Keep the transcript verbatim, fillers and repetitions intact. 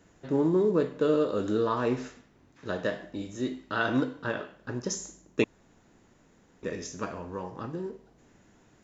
don't know whether alive like that is it I'm I I'm just think that is right or wrong I mean